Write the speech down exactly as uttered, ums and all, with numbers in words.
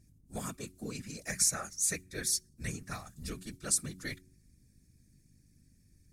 वहां पे कोई भी ऐसा सेक्टर्स नहीं था जो कि प्लस में ट्रेड